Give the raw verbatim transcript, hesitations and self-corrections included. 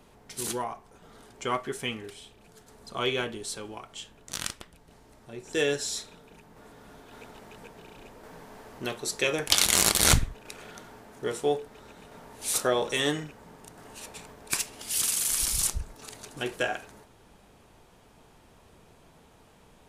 drop. Drop your fingers. That's all you gotta do. So watch. Like this. Knuckles together. Riffle. Curl in. Like that.